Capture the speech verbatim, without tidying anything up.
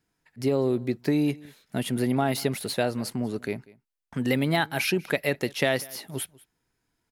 делаю биты, в общем, занимаюсь всем, что связано с музыкой. Для меня ошибка — это часть